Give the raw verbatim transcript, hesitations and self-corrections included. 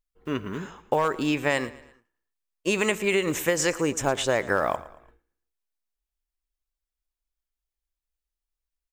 Mm-hmm. Or even, even if you didn't physically touch that girl,